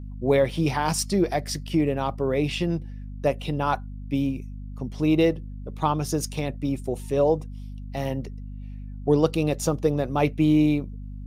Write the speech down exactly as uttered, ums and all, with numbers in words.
where he has to execute an operation that cannot be completed. The promises can't be fulfilled. And we're looking at something that might be